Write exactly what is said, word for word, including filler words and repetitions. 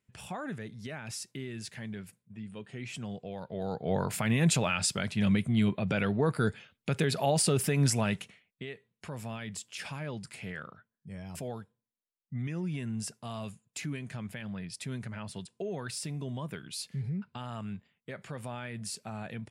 Part of it, yes, is kind of the vocational or or or financial aspect, you know, making you a better worker. But there's also things like it provides childcare yeah. for millions of two-income families, two-income households, or single mothers. Mm-hmm. Um, it provides uh,